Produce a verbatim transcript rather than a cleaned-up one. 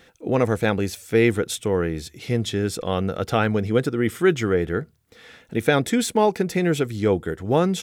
One of our family's favorite stories hinges on a time when he went to the refrigerator and he found two small containers of yogurt, one